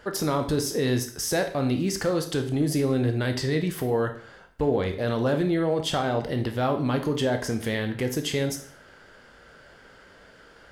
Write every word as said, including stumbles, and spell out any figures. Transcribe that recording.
Short synopsis is set on the east coast of New Zealand in nineteen eighty-four. Boy, an eleven-year-old child and devout Michael Jackson fan, gets a chance